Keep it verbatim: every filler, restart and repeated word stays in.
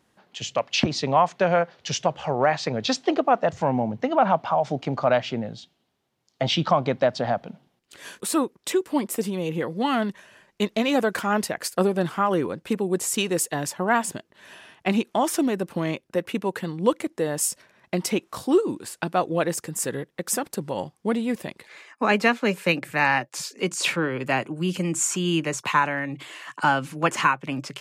to stop chasing after her, to stop harassing her. Just think about that for a moment. Think about how powerful Kim Kardashian is, and she can't get that to happen. So two points that he made here. One, in any other context other than Hollywood, people would see this as harassment. And he also made the point that people can look at this and take clues about what is considered acceptable. What do you think? Well, I definitely think that it's true that we can see this pattern of what's happening to